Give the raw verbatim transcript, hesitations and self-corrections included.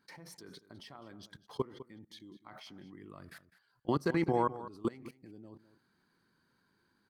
tested and challenged to put it into action in real life. I won't say any more. There's a link in the notes.